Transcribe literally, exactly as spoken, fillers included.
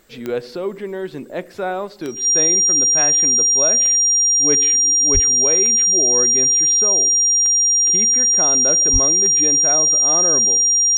you as sojourners and exiles to abstain from the passion of the flesh, which which wage war against your soul. Keep your conduct among the Gentiles honorable,